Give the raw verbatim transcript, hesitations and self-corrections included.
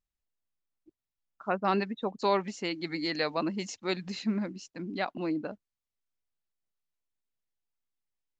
Kazandibi çok zor bir şey gibi geliyor bana. Hiç böyle düşünmemiştim yapmayı da.